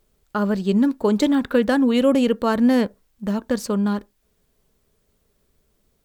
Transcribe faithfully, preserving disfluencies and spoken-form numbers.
அவர் இன்னும் கொஞ்ச நாட்கள்தான் உயிரோடு இருப்பார்னு டாக்டர் சொன்னார்.